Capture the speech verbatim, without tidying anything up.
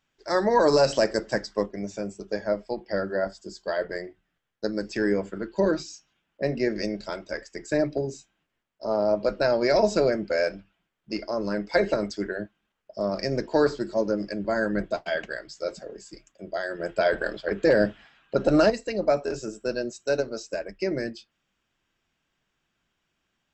are more or less like a textbook in the sense that they have full paragraphs describing the material for the course and give in-context examples. Uh, but now we also embed the online Python tutor. Uh, in the course, we call them environment diagrams. That's how we see environment diagrams right there. But the nice thing about this is that instead of a static image,